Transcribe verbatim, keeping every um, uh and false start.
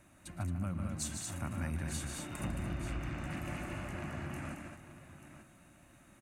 and moments that made us.